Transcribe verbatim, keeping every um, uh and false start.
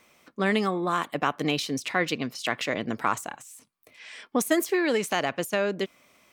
learning a lot about the nation's charging infrastructure in the process. Well, since we released that episode,